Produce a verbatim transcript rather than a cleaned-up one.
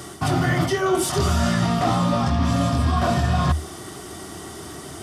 To make you scream.